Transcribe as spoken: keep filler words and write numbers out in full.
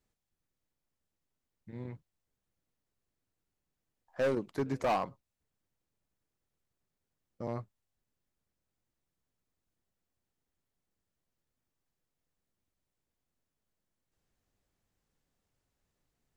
مم. حلو، بتدي طعم. اه.